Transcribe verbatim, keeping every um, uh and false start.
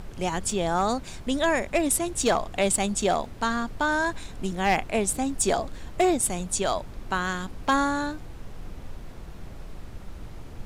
了解哦，零二二三九二三九八八，零二二三九二三九八八。